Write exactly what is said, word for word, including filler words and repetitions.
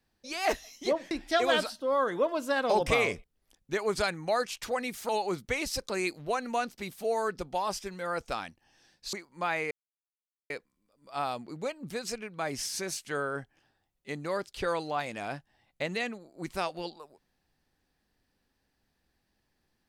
Yeah. yeah. Well, tell it that was, story. What was that all okay. about? That was on March twenty-fourth. It was basically one month before the Boston Marathon. So we, my, um, we went and visited my sister in North Carolina, and then we thought, well,